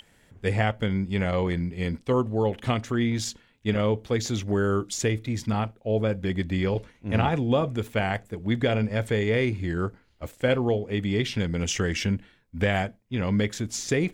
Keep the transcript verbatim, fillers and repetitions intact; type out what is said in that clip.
They happen, you know, in, in third world countries, you know, places where safety's not all that big a deal. Mm-hmm. And I love the fact that we've got an F A A here, a Federal Aviation Administration, that, you know, makes it safe